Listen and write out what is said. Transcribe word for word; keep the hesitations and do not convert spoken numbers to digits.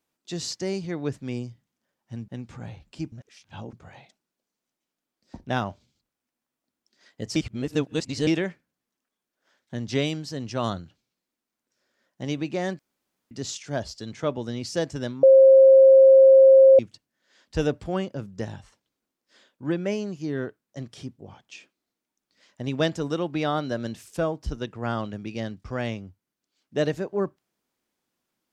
just stay here with me and, and pray. Keep I'll pray. Now, it's Peter and James and John. And he began distressed and troubled, and he said to them, to the point of death, remain here and keep watch. And he went a little beyond them and fell to the ground and began praying that if it were